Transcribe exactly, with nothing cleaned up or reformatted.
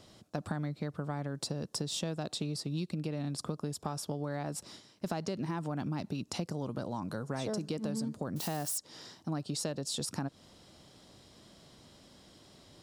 that primary care provider to, to show that to you so you can get in as quickly as possible. Whereas if I didn't have one, it might be take a little bit longer, right, sure. to get those mm-hmm. important tests. And like you said, it's just kind of